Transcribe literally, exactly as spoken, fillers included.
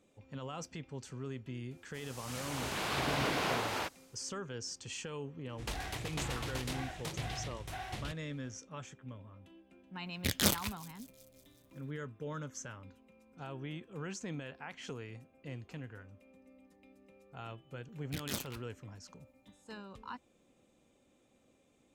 and allows people to really be creative on their own, a service to show, you know, things that are very meaningful to themselves. My name is Ashik Mohan. My name is Kunal Mohan. And we are Born of Sound. Uh, we originally met actually in kindergarten, uh, but we've known each other really from high school. So.